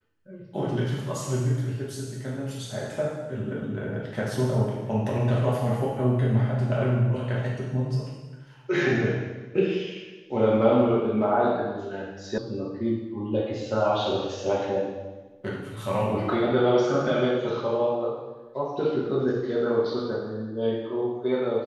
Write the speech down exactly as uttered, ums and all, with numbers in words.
واللي شفت اصلا البنت في اللبس اللي كان لابسه ساعتها ال- ال- الكلسون او البنطلون كان رافعه لفوق قوي، كان محدد عليه من ورا، كان حته منظر. ولما قال له المعال السياق النقيب بيقول لك الساعة عشرة في السكن، في في الخرابه. والقيادة لابسة أمان في الخرابة. أفضل تقول لك كده وصوتها منك، والقيادة